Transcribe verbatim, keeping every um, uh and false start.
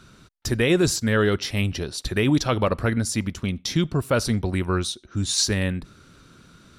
Today, the scenario changes. Today, we talk about a pregnancy between two professing believers who sinned.